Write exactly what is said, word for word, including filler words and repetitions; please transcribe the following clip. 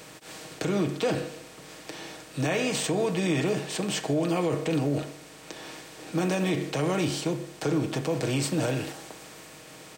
Prute. Nei, så dyre som skoen har vært nå. Men det nytter vel ikke å prute på prisen heller.